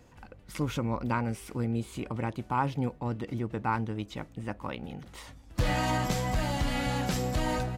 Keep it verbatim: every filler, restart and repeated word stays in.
slušamo danas u emisiji Obrati pažnju od Ljube Bandovića Za koji minut.